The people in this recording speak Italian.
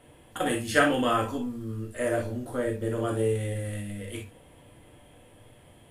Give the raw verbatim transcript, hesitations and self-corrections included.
Vabbè, diciamo, ma com- era comunque bene o male